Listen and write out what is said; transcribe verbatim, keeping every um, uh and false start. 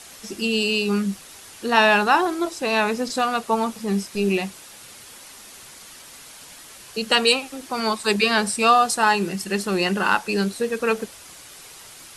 Y la verdad, no sé, a veces solo me pongo sensible. Y también como soy bien ansiosa y me estreso bien rápido, entonces yo creo que